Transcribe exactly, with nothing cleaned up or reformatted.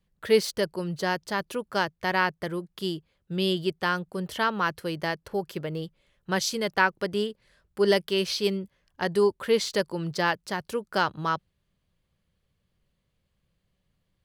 Christ ꯀꯨꯝꯖꯥ ꯆꯥꯇ꯭ꯔꯨꯛꯀ ꯇꯔꯥꯇꯔꯨꯛꯀꯤ ꯃꯦꯒꯤ ꯇꯥꯡ ꯀꯨꯟꯊ꯭ꯔꯥꯃꯥꯊꯣꯢꯗ ꯊꯣꯛꯈꯤꯕꯅꯤ, ꯃꯁꯤꯅ ꯇꯥꯛꯄꯗꯤ ꯄꯨꯂꯀꯦꯁꯤꯟ ꯑꯗꯨ ꯈ꯭ꯔꯤꯁꯇ ꯀꯨꯝꯖꯥ ꯆꯥꯇ꯭ꯔꯨꯛꯀ